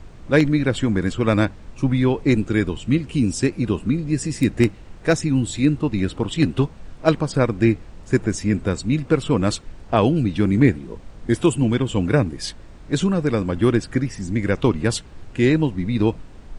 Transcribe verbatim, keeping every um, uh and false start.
La inmigración venezolana subió entre dos mil quince y dos mil diecisiete casi un ciento diez por ciento, al pasar de setecientas mil personas a un millón y medio. Estos números son grandes. Es una de las mayores crisis migratorias que hemos vivido